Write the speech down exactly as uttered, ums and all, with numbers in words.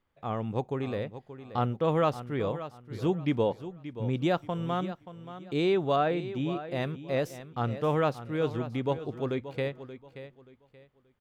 আৰম্ভ কৰিলে আন্তঃৰাষ্ট্ৰীয় যোগ দিৱস মিডিয়া সন্মান A Y D M S আন্তঃৰাষ্ট্ৰীয় যোগ দিৱস উপলক্ষে